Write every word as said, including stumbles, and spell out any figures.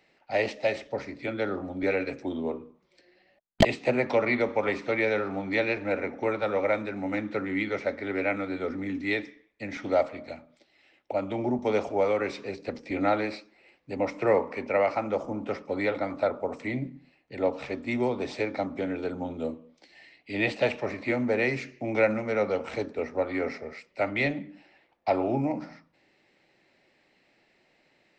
a esta exposición de los mundiales de fútbol. Este recorrido por la historia de los mundiales me recuerda los grandes momentos vividos aquel verano de dos mil diez en Sudáfrica, cuando un grupo de jugadores excepcionales demostró que trabajando juntos podía alcanzar por fin el objetivo de ser campeones del mundo. Y en esta exposición veréis un gran número de objetos valiosos, también algunos